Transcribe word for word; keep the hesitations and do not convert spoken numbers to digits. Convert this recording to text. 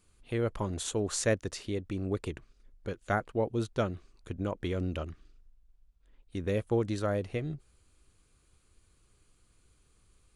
Hereupon Saul said that he had been wicked, but that what was done could not be undone. He therefore desired him